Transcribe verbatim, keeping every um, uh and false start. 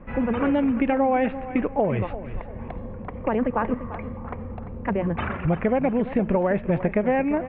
Mano, virar oeste, vira oeste. quarenta e quatro. Caverna. Uma caverna, vou sempre a oeste desta caverna.